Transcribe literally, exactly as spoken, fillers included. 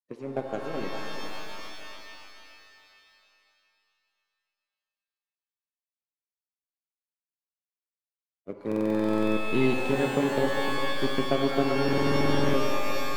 Es en vacaciones. Ok. ¿Y qué me cuentas? ¿Qué te está gustando?